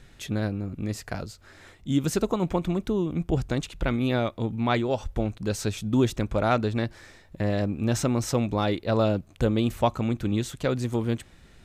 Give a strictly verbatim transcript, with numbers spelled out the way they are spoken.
né, no, nesse caso. E você tocou num ponto muito importante que para mim é o maior ponto dessas duas temporadas, né? É, nessa Mansão Bly, ela também foca muito nisso, que é o desenvolvimento